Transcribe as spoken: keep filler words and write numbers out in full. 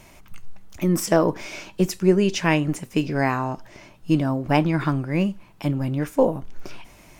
And so it's really trying to figure out, you know, when you're hungry and when you're full.